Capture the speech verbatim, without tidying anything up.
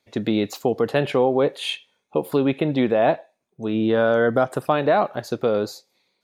to be its full potential, which hopefully we can do that. We are about to find out, I suppose.